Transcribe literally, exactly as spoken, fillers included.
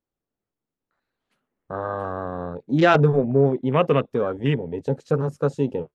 ああ、いや、でももう今となっては Wii もめちゃくちゃ懐かしいけど